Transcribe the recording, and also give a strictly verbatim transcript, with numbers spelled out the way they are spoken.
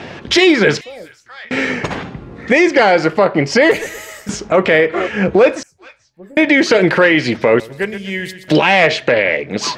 Jesus! Jesus Christ. These guys are fucking serious. Okay, let's, we're gonna do something crazy, folks. We're gonna use flashbangs.